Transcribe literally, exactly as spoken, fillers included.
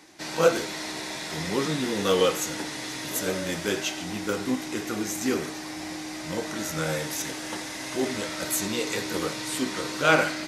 падает, то можно не волноваться. Специальные датчики не дадут этого сделать. Но признаемся, помня о цене этого суперкара,